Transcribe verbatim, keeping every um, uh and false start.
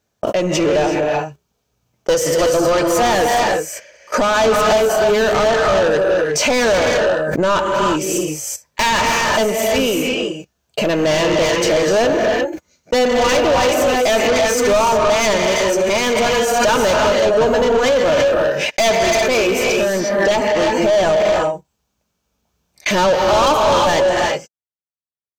and Judah. This is what the Lord says. Cries of fear are heard, terror, not peace. Ask and see. Can a man bear children? Then why do I see every strong man with his hands on his stomach like a woman in labor? Every face turns deathly pale. How awful that